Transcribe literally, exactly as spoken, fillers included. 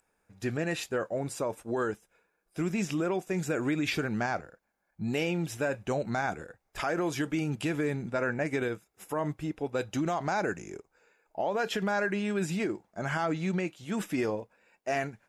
diminish their own self-worth through these little things that really shouldn't matter. Names that don't matter. Titles you're being given that are negative from people that do not matter to you. All that should matter to you is you and how you make you feel and